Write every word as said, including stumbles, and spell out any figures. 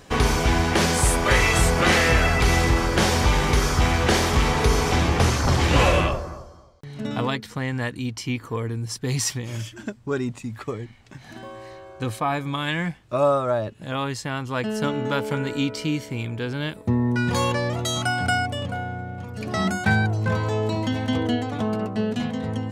I liked playing that E T chord in the Spaceman. What E T chord? The five minor. Oh, right. It always sounds like something but from the E T theme, doesn't it?